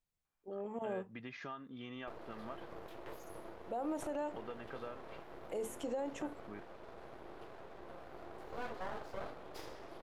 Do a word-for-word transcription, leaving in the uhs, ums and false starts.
Oha. Evet, bir de şu an yeni yaptığım var. Ben mesela O da ne kadar... eskiden çok Heh, buyur.